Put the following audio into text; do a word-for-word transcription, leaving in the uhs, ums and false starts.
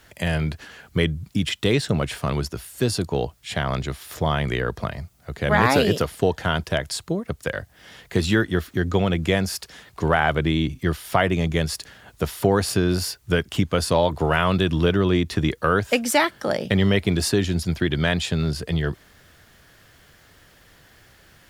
and made each day so much fun was the physical challenge of flying the airplane. Okay, I mean, right. it's, a, it's a full contact sport up there because you're you're you're going against gravity. You're fighting against the forces that keep us all grounded literally to the earth. Exactly. And you're making decisions in three dimensions, and you're